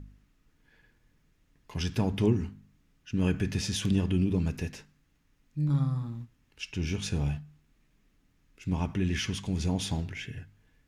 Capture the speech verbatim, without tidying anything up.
Quand j'étais en tôle, je me répétais ces souvenirs de nous dans ma tête. Non. Je te jure, c'est vrai. Je me rappelais les choses qu'on faisait ensemble. J'ai,